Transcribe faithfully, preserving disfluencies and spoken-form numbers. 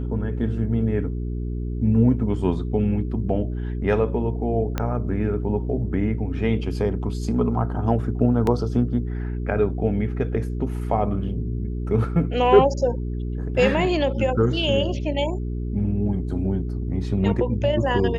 tipo, né? Aquele mineiro. Muito gostoso, ficou muito bom. E ela colocou calabresa, colocou bacon. Gente, é sério, por cima do macarrão ficou um negócio assim que, cara, eu comi, fiquei até estufado de. Nossa, eu imagino, pior que enche, né? Muito, muito. Enche É um muito, é pouco muito pesado, gostoso.